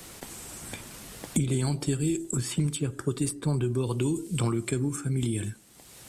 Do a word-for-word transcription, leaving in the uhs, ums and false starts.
Il est enterré au cimetière protestant de Bordeaux dans le caveau familial.